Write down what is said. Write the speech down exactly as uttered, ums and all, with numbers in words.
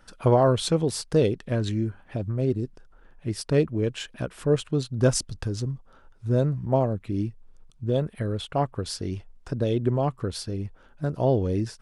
of our civil state as you have made it, a state which at first was despotism, then monarchy, then aristocracy, today democracy, and always